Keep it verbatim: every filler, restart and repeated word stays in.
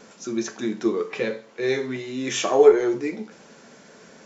So basically we took a cab and we showered and everything.